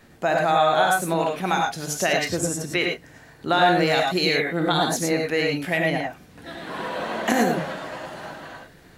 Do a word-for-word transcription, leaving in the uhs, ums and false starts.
But I'll ask them all to come up to the stage because it's a bit lonely up here. It reminds me of being Premier.